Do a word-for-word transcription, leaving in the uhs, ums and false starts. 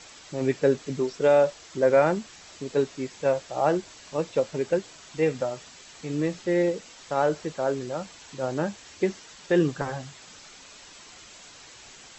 विकल्प दूसरा लगान, विकल्प तीसरा ताल और चौथा विकल्प देवदास। इनमें से ताल से ताल मिला गाना किस फिल्म का है?